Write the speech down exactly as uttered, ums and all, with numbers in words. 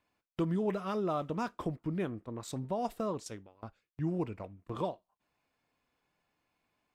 De gjorde alla de här komponenterna som var förutsägbara, gjorde de bra.